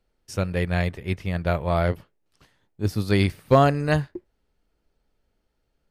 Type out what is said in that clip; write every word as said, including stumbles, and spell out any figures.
Sunday night, A T N dot live. This was a fun